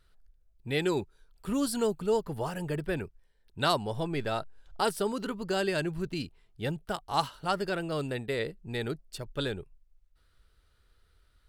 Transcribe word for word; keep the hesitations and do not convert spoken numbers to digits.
నేను క్రూజ్ నౌకలో ఒక వారం గడిపాను, నా మొహం మీద ఆ సముద్రపు గాలి అనుభూతి ఎంత ఆహ్లాదకరంగా ఉందంటే నేను చెప్పలేను.